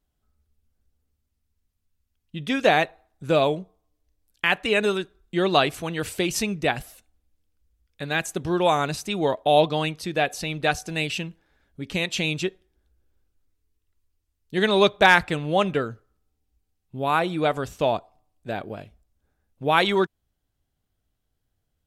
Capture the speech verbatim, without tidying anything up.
You do that, though, at the end of the, your life when you're facing death. And that's the brutal honesty. We're all going to that same destination. We can't change it. You're going to look back and wonder why you ever thought that way. Why you were